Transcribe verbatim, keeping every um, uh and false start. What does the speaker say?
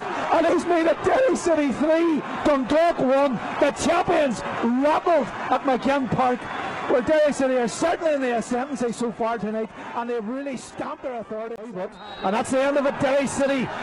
And he's made it Derry City three, Dundalk one. The champions rattled at McKeon Park, where Derry City are certainly in the ascendancy so far tonight, and they've really stamped their authority. And that's the end of it, Derry City.